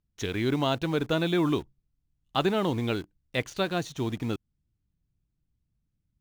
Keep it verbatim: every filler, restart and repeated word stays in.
ചെറിയൊരു മാറ്റം വരുത്താനല്ലേ ഉള്ളൂ, അതിനാണോ നിങ്ങൾ എക്സ്ട്രാ കാശ് ചോദിക്കുന്നത്?